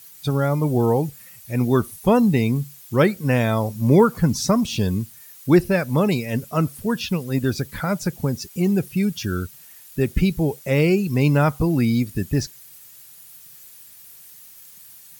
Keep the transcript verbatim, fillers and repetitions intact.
around the world, and we're funding right now more consumption with that money. And unfortunately, there's a consequence in the future that people, A, may not believe that this